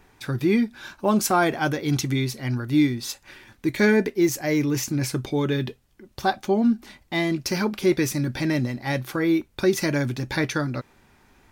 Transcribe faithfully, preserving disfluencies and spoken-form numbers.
to review, alongside other interviews and reviews. The Curb is a listener-supported platform, and to help keep us independent and ad-free, please head over to patreon dot com